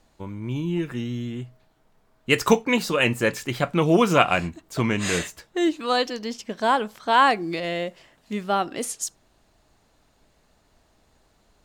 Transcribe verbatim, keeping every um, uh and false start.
Oh, Miri. Jetzt guck nicht so entsetzt. Ich habe eine Hose an, zumindest. Ich wollte dich gerade fragen, ey. Wie warm ist es